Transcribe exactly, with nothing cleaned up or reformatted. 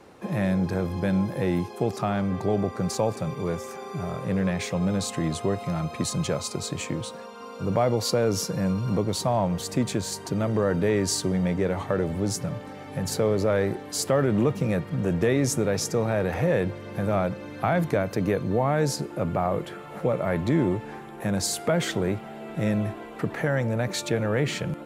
and have been a full-time global consultant with uh, international ministries working on peace and justice issues. The Bible says in the book of Psalms, teach us to number our days so we may get a heart of wisdom. And so as I started looking at the days that I still had ahead, I thought, I've got to get wise about what I do, and especially in preparing the next generation.